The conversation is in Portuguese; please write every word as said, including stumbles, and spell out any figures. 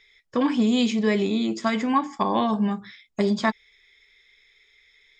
tão rígido ali, só de uma forma. A gente